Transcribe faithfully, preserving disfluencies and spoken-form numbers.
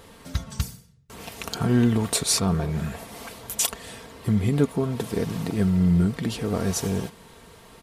Hallo zusammen. Im Hintergrund werdet ihr möglicherweise